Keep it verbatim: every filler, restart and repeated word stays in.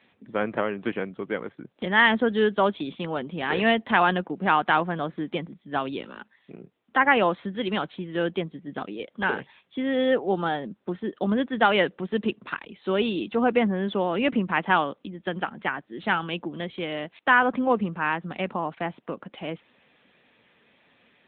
反正台湾人最喜欢做这样的事。简单来说就是周期性问题啊，因为台湾的股票大部分都是电子制造业嘛，嗯，大概有十只里面有七只就是电子制造业。那其实我们不是，我们是制造业，不是品牌，所以就会变成是说，因为品牌才有一直增长的价值。像美股那些大家都听过品牌，什么 Apple、Facebook、Tesla。